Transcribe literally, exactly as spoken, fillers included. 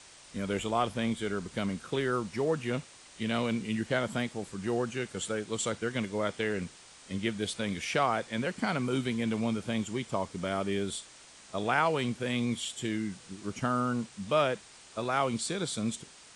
You know, there's a lot of things that are becoming clear. Georgia, you know, and, and you're kind of thankful for Georgia because they it looks like they're going to go out there and, and give this thing a shot. And they're kind of moving into one of the things we talked about is allowing things to return, but allowing citizens to